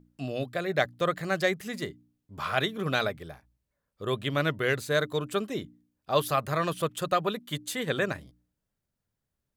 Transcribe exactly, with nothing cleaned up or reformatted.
ମୁଁ କାଲି ଡାକ୍ତରଖାନା ଯାଇଥିଲି ଯେ ଭାରି ଘୃଣା ଲାଗିଲା । ରୋଗୀମାନେ ବେଡ୍ ସେୟାର କରୁଚନ୍ତି, ଆଉ ସାଧାରଣ ସ୍ୱଚ୍ଛତା ବୋଲି କିଛି ହେଲେ ନାହିଁ ।